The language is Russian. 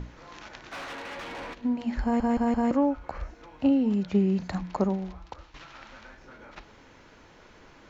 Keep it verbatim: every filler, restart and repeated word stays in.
Михаил Круг и Ирина Круг.